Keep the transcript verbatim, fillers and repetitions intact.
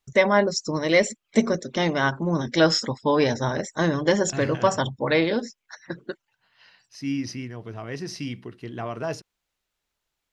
tema de los túneles, te cuento que a mí me da como una claustrofobia, ¿sabes? A mí me da un desespero pasar por ellos. Sí, sí, no, pues a veces sí, porque la verdad es